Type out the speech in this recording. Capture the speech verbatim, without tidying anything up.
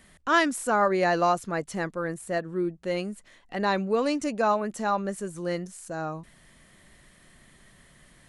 I'm sorry I lost my temper and said rude things, and I'm willing to go and tell Missus Lynde so.